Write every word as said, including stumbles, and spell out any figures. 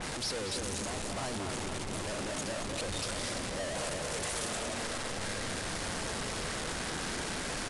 Upstairs, behind you. No, no, no, okay. Uh,